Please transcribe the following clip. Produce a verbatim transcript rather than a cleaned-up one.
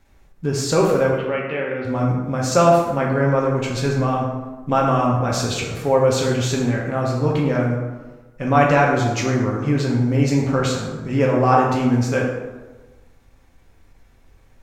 this sofa that was right there. It was my myself, my grandmother, which was his mom, my mom, my sister. The four of us are just sitting there. And I was looking at him, and my dad was a dreamer. He was an amazing person, but he had a lot of demons that